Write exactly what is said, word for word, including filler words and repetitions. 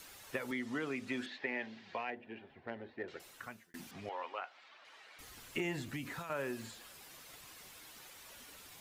that we really do stand by judicial supremacy as a country, more or less, is because